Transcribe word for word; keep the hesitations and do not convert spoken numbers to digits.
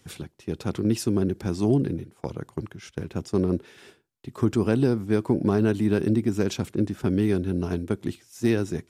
reflektiert hat und nicht so meine Person in den Vordergrund gestellt hat, sondern die kulturelle Wirkung meiner Lieder in die Gesellschaft, in die Familien hinein wirklich sehr, sehr